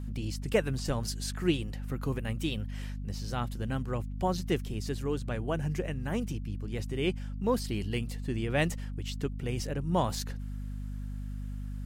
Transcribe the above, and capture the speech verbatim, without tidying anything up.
these to get themselves screened for COVID nineteen. This is after the number of positive cases rose by one hundred ninety people yesterday, mostly linked to the event, which took place at a mosque.